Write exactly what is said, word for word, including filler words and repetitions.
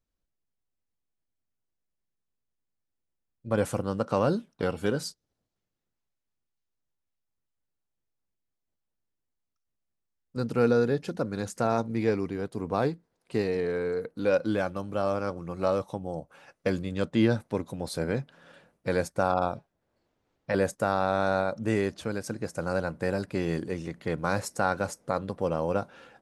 María Fernanda Cabal, ¿te refieres? Dentro de la derecha también está Miguel Uribe Turbay, que le, le han nombrado en algunos lados como el niño tía por cómo se ve. Él está, él está, de hecho, él es el que está en la delantera, el que, el que más está gastando por ahora